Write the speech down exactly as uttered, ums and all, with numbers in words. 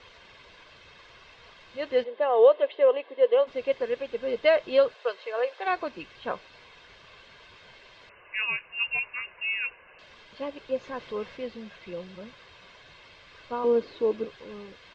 Meu Deus, então a outra que esteve ali com o dele, não sei o que, de repente, até, e ele, pronto, chega lá e encarar contigo. Tchau. Já vi que esse ator fez um filme que fala sobre um,